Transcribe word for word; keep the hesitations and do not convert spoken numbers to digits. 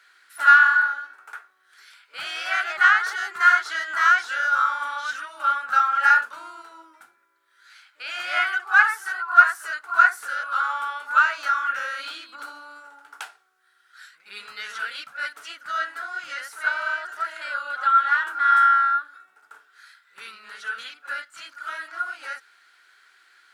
Et elle nage, nage, nage en jouant dans la boue. Et elle coasse, coasse, coasse en voyant le hibou. Une jolie petite grenouille saute très haut dans la mare. Une jolie petite grenouille